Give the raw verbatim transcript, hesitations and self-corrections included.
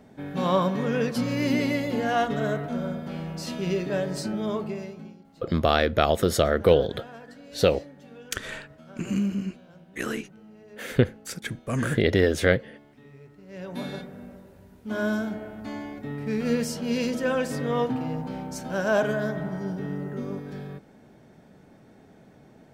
By Balthazar Gold. So. Mm, really? Such a bummer. It is, right?